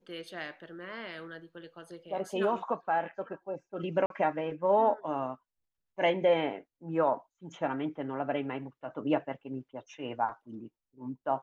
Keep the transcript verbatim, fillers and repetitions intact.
cioè per me è una di quelle cose che Perché sì, io no, ho mi- scoperto che questo libro che avevo Mm, eh, prende, io sinceramente non l'avrei mai buttato via perché mi piaceva, quindi punto.